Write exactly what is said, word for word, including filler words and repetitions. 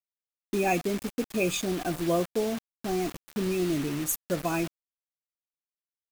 The identification of local plant communities provides